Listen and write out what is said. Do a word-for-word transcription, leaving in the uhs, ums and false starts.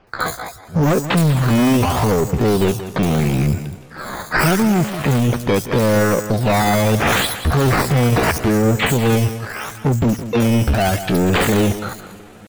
What do you hope they would gain? How do you think that their lives, personally, spiritually, will be impacted if they